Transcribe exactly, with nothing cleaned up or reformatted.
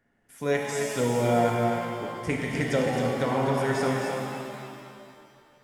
flicks, so uh, take the kids out to McDonald's or something.